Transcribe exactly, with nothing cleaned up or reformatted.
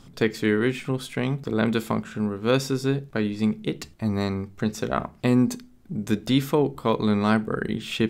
takes the original string, the Lambda function reverses it by using it, and then prints it out. And the default Kotlin library ships